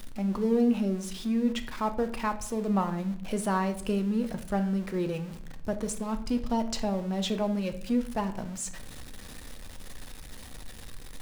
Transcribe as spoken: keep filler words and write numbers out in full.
and gluing his huge copper capsule to mine, his eyes gave me a friendly greeting. But this lofty plateau measured only a few fathoms.